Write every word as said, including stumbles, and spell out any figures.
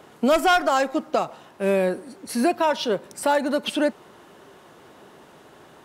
Nazar da Aykut da e, size karşı saygıda kusur et.